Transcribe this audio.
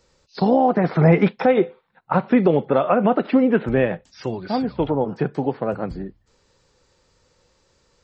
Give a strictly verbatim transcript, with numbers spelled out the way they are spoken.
そうですね。一回暑いと思ったら、あれまた急にですね。そうですよ。何そこのジェットコースターな感じ。